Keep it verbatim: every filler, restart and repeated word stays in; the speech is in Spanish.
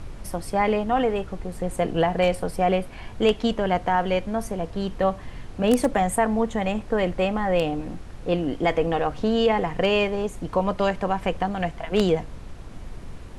sociales, no le dejo que use las redes sociales, le quito la tablet, no se la quito. Me hizo pensar mucho en esto del tema de el, la tecnología, las redes y cómo todo esto va afectando nuestra vida.